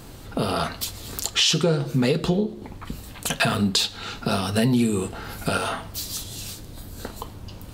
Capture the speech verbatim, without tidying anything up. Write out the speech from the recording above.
uh, sugar maple, and uh, then you uh,